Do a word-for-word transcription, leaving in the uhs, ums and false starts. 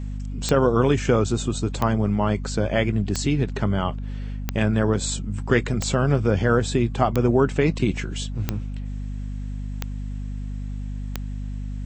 several early shows, this was the time when Mike's uh, Agony and Deceit had come out, and there was great concern of the heresy taught by the Word Faith teachers. Mm-hmm.